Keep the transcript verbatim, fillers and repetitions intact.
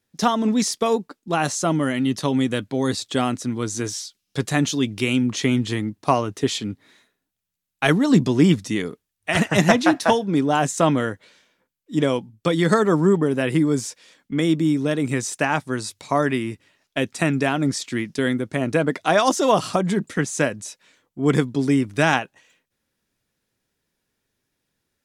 Tom, when we spoke last summer and you told me that Boris Johnson was this potentially game-changing politician, I really believed you. And, and had you told me last summer, you know, but you heard a rumor that he was maybe letting his staffers party at ten Downing Street during the pandemic, I also one hundred percent would have believed that.